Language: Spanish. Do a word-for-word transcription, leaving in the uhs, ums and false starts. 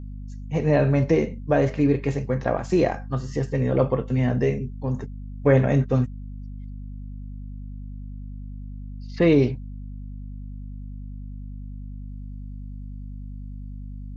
generalmente va a describir que se encuentra vacía. No sé si has tenido la oportunidad de encontrar. Bueno, entonces, sí,